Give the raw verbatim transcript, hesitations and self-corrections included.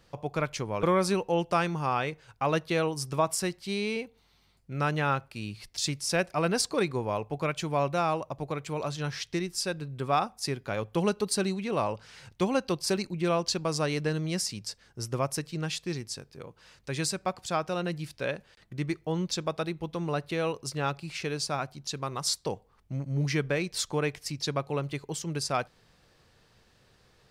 a pokračoval. Prorazil all time high a letěl z dvaceti na nějakých třicet, ale neskorigoval, pokračoval dál a pokračoval až na čtyřicet dva cirka. Jo. Tohle to celý udělal. Tohle to celý udělal třeba za jeden měsíc, z dvaceti na čtyřicet. Jo. Takže se pak, přátelé, nedivte, kdyby on třeba tady potom letěl z nějakých šedesáti třeba na sto. Může být s korekcí třeba kolem těch osmdesáti.